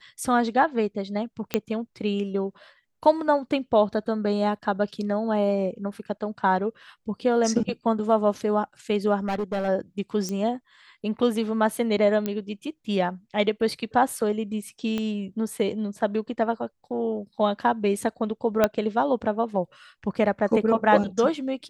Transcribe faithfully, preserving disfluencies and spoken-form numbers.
são as gavetas, né? Porque tem um trilho. Como não tem porta também, acaba que não é, não fica tão caro, porque eu lembro que Sim. quando vovó fez o, a- fez o armário dela de cozinha, inclusive o marceneiro era amigo de titia. Aí depois que passou, ele disse que não sei, não sabia o que estava com, a com com a cabeça quando cobrou aquele valor para vovó, porque era para ter Cobrou cobrado quanto? dois mil e